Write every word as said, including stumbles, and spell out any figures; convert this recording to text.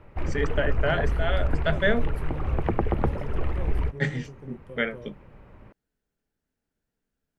Sí, está, está, está, está feo. Bueno, tú.